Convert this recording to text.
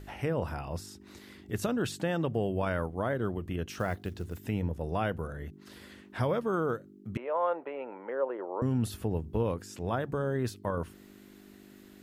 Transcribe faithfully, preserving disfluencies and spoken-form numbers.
Hale House, it's understandable why a writer would be attracted to the theme of a library. However, beyond being merely rooms full of books, libraries are